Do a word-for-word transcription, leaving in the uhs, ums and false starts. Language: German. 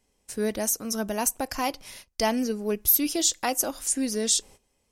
Für dass unsere Belastbarkeit dann sowohl psychisch als auch physisch